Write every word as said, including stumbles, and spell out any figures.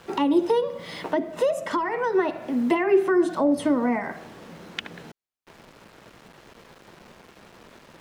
anything, but this card was my very first ultra rare.